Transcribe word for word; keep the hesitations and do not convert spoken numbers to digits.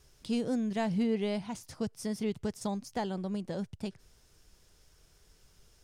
kan ju undra hur hästskötseln ser ut på ett sånt ställe om de inte har upptäckt.